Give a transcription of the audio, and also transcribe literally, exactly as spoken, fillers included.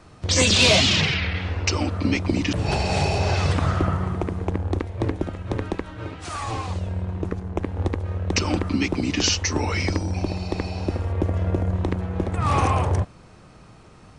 Begin. Don't make me do... Don't make me destroy you.